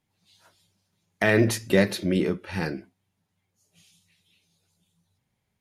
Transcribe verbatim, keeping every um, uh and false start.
And get me a pen.